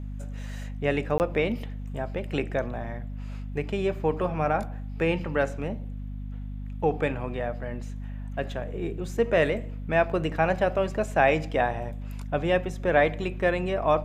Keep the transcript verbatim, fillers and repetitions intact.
यह लिखा हुआ पेंट, यहाँ पे क्लिक करना है। देखिए ये फ़ोटो हमारा पेंट ब्रश में ओपन हो गया है फ्रेंड्स। अच्छा, उससे पहले मैं आपको दिखाना चाहता हूँ इसका साइज़ क्या है। अभी आप इस पर राइट क्लिक करेंगे और